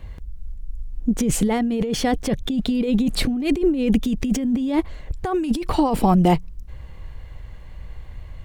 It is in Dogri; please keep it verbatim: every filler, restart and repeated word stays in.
जिसलै मेरे शा चक्की कीड़े गी छूह्ने दी मेद कीती जंदी ऐ तां मिगी खौफ औंदा ऐ।